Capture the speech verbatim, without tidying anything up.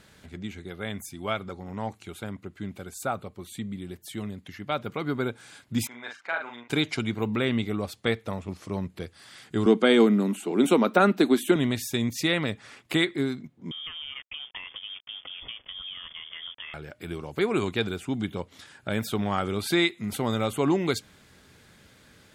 che dice che Renzi guarda con un occhio sempre più interessato a possibili elezioni anticipate proprio per disinnescare un intreccio di problemi che lo aspettano sul fronte europeo e non solo. Insomma, tante questioni messe insieme che eh, ed Europa. Io volevo chiedere subito a Enzo Moavero se, insomma, nella sua lunga esperienza